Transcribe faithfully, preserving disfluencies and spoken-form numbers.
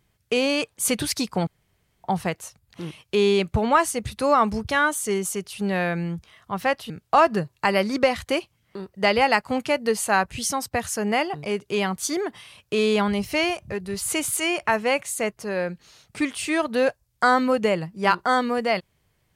et c'est tout ce qui compte, en fait. Mmh. Et pour moi, c'est plutôt un bouquin, c'est, c'est une, euh, en fait, une ode à la liberté mmh. d'aller à la conquête de sa puissance personnelle mmh. et, et intime, et en effet, euh, de cesser avec cette euh, culture de un modèle. Il y a mmh. un modèle.